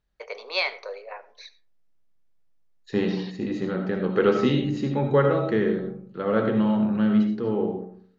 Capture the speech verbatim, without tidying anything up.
entretenimiento, digamos. Sí, sí, sí lo entiendo. Pero sí, sí concuerdo que la verdad que no, no he visto.